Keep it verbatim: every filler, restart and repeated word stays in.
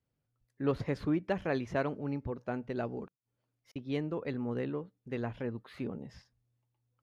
Los jesuitas realizaron una importante labor, siguiendo el modelo de las reducciones.